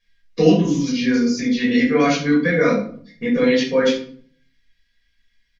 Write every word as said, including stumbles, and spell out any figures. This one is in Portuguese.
todos os dias assim de nível, eu acho meio pegado. Então a gente pode